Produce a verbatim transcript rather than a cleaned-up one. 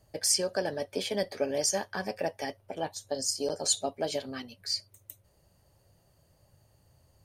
Acció que la mateixa naturalesa ha decretat per l'expansió dels pobles germànics.